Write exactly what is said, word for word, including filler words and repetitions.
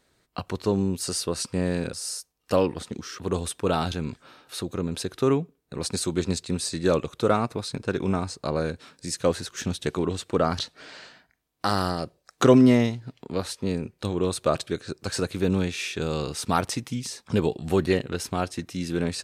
a potom se vlastně stal vlastně už vodohospodářem v soukromém sektoru. Vlastně souběžně s tím si dělal doktorát vlastně tady u nás, ale získal si zkušenosti jako vodohospodář. A kromě vlastně toho vodohospodářství, tak se taky věnuješ Smart Cities, nebo vodě ve Smart Cities, věnuješ se